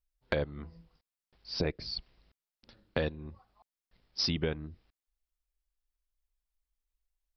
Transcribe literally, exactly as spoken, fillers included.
M sechs N sieben